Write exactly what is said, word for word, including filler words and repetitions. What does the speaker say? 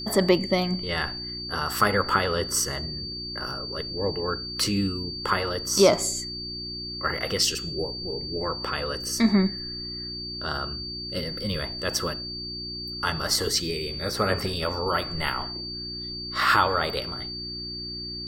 That's a big thing. Yeah. Uh, fighter pilots and uh, like World War Two pilots. Yes. Or I guess just war, war, war pilots. Mm-hmm. Um, anyway, that's what I'm associating. That's what I'm thinking of right now. How right am I?